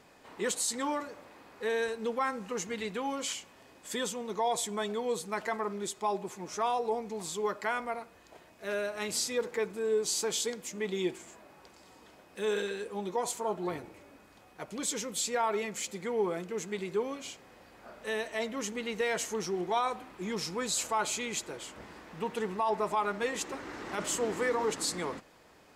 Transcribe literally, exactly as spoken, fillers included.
Este senhor, no ano de dois mil e dois, fez um negócio manhoso na Câmara Municipal do Funchal, onde lesou a Câmara em cerca de seiscentos mil euros. Um negócio fraudulento. A Polícia Judiciária investigou em dois mil e dois, em dois mil e dez foi julgado e os juízes fascistas do Tribunal da Vara Mista absolveram este senhor.